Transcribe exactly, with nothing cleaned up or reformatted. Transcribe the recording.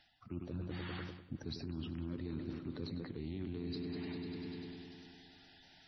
frutas. Entonces tenemos una variedad de frutas increíbles.